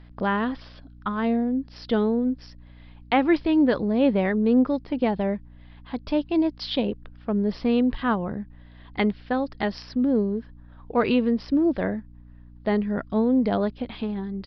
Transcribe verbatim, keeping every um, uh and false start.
glass, iron, stones, everything that lay there mingled together, had taken its shape from the same power, and felt as smooth, or even smoother, than her own delicate hand.